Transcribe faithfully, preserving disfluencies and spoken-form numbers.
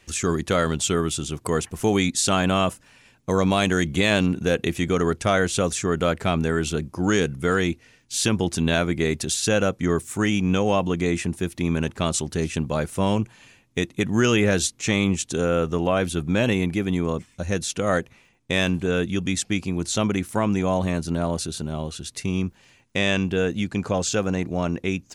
Shore Retirement Services, of course. Before we sign off, a reminder again that if you go to retire south shore dot com, there is a grid, very simple to navigate, to set up your free, no-obligation fifteen-minute consultation by phone. It it really has changed uh, the lives of many and given you a, a head start. And uh, you'll be speaking with somebody from the All Hands Analysis Analysis team. And uh, you can call seven eight one, eight